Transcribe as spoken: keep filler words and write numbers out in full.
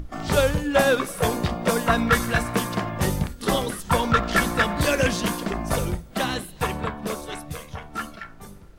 Je le sens que la méga plastique elle transforme les critères biologiques. Ce gaz développe notre esprit.